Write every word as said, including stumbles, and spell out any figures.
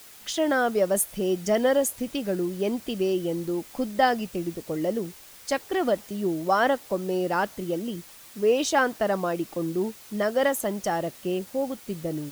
ರಕ್ಷಣಾ ವ್ಯವಸ್ಥೆ ಜನರ ಸ್ಥಿತಿಗಳು ಎಂತಿವೆ ಎಂದು ಖುದ್ದಾಗಿ ತಿಳಿದುಕೊಳ್ಳಲು ಚಕ್ರವರ್ತಿಯು ವಾರಕ್ಕೊಮ್ಮೆ ರಾತ್ರಿಯಲ್ಲಿ ವೇಷಾಂತರ ಮಾಡಿಕೊಂಡು ನಗರ ಸಂಚಾರಕ್ಕೆ ಹೋಗುತ್ತಿದ್ದನು.